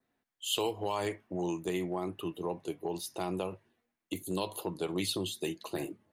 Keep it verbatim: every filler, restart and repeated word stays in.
So why would they want to drop the gold standard if not for the reasons they claim?